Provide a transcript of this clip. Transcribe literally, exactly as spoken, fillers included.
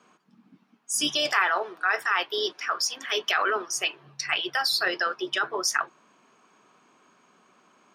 司機大佬唔該快啲，頭先喺九龍城啟德隧道跌左部手